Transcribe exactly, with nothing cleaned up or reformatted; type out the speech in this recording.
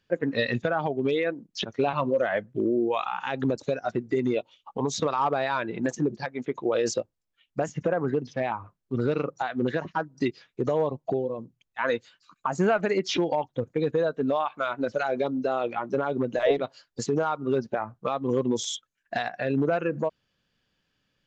الفرقه هجوميا شكلها مرعب واجمد فرقه في الدنيا، ونص ملعبها يعني الناس اللي بتهاجم فيه كويسه، بس فرقه من غير دفاع، من غير من غير حد يدور الكوره يعني. حاسسها فرقه شو اكتر، فكره فرقه اللي هو احنا احنا فرقه جامده عندنا اجمد لعيبه، بس بنلعب من غير دفاع، بنلعب من غير نص. آه، المدرب